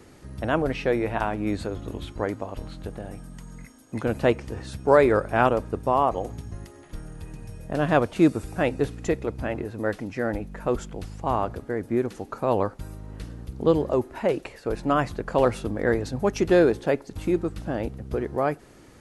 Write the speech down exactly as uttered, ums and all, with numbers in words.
And I'm going to show you how I use those little spray bottles today. I'm going to take the sprayer out of the bottle, and I have a tube of paint. This particular paint is American Journey Coastal Fog, a very beautiful color, a little opaque, so it's nice to color some areas. And what you do is take the tube of paint and put it right